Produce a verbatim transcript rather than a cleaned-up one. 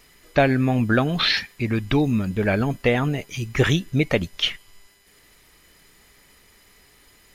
Totalement blanche et le dôme de la lanterne est gris métallique.